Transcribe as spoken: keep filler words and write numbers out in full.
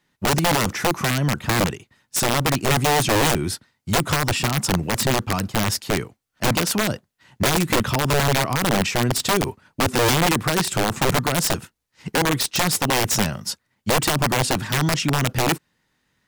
Whether you love true crime or comedy, celebrity interviews or news, you call the shots on what's in your podcast queue. And guess what? Now you can call them on your auto insurance too with the Know Your Price tool from Progressive. It works just the way it sounds. You tell Progressive how much you want to pay